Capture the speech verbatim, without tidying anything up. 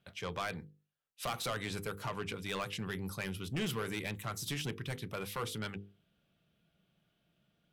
not Joe Biden. Fox argues that their coverage of the election rigging claims was newsworthy and constitutionally protected by the First Amendment